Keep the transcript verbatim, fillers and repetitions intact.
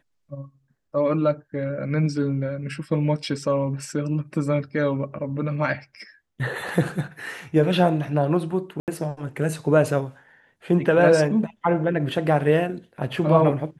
آه، أقول لك آه، ننزل ن- نشوف الماتش سوا، بس يلا أنت زملكاوي بقى، ربنا معاك. يا باشا احنا هنظبط ونسمع الكلاسيكو بقى سوا. في انت بقى انت الكلاسيكو. عارف بقى انك بتشجع الريال، هتشوف بقى احنا اه، بنحط